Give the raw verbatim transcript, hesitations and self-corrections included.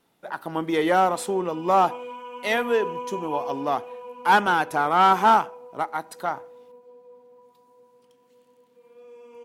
Akamwambia, ya Rasulullah, ewe mtume wa Allah, ama taraha ra'atka,